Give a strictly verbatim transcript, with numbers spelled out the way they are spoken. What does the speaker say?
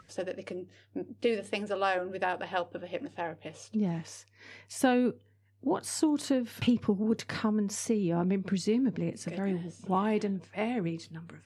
so that they can do the things alone without the help of a hypnotherapist. Yes. So what sort of people would come and see you? I mean, presumably it's a Goodness. very wide and varied number of